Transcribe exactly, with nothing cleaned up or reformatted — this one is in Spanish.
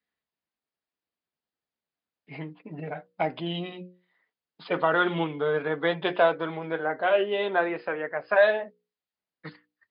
Ya, aquí se paró el mundo. De repente estaba todo el mundo en la calle, nadie sabía qué hacer.